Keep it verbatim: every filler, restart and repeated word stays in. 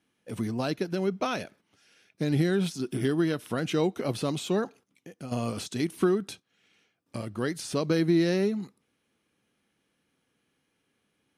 If we like it, then we buy it. And here's here we have French oak of some sort, uh, state fruit, uh, great sub-A V A.